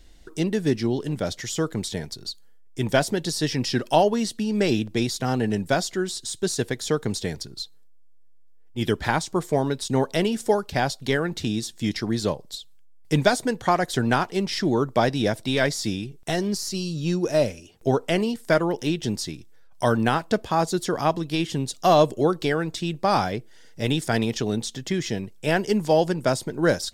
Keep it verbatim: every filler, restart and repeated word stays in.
Individual investor circumstances. Investment decisions should always be made based on an investor's specific circumstances. Neither past performance nor any forecast guarantees future results. Investment products are not insured by the F D I C, N C U A, or any federal agency, are not deposits or obligations of or guaranteed by any financial institution, and involve investment risk,